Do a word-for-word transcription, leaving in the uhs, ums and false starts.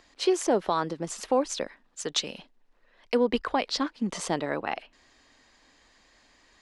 "She is so fond of Missus Forster," said she. "It will be quite shocking to send her away."